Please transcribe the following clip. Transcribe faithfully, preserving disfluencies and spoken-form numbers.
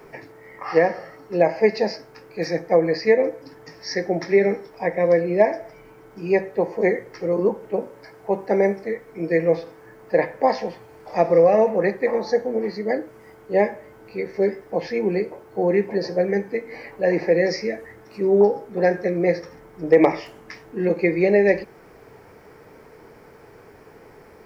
¿ya? Las fechas que se establecieron se cumplieron a cabalidad y esto fue producto justamente de los traspasos aprobados por este Consejo Municipal, ya que fue posible cubrir principalmente la diferencia que hubo durante el mes de marzo. Lo que viene de aquí